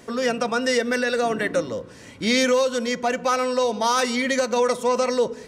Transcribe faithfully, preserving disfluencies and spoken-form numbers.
ఎంతమంది ఎమ్మెల్యేలుగా ఉండేటోళ్ళు ఈరోజు నీ పరిపాలనలో మా ఈడిగ గౌడ సోదరులు